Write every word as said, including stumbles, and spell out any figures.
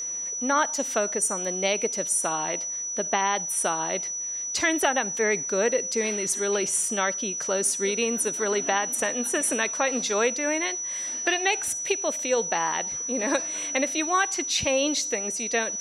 not to focus on the negative side, the bad side. Turns out I'm very good at doing these really snarky, close readings of really bad sentences, and I quite enjoy doing it. But it makes people feel bad, you know? And if you want to change things, you don't